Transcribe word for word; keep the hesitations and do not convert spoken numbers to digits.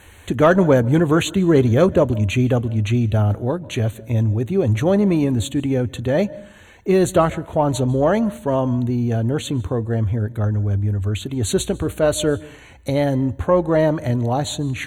To Gardner Webb University Radio, W G W G dot org, Jeff in with you. And joining me in the studio today is Doctor Kwanzaa Moring from the uh, nursing program here at Gardner Webb University, assistant professor and program and licensure